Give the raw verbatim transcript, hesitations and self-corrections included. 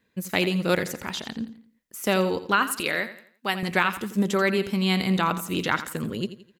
fighting voter suppression. So last year, when the draft of the majority opinion in Dobbs v. Jackson leaked,